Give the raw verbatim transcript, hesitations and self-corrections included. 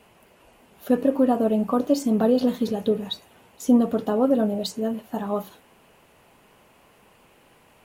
Fue procurador en Cortes en varias legislaturas, siendo portavoz de la Universidad de Zaragoza.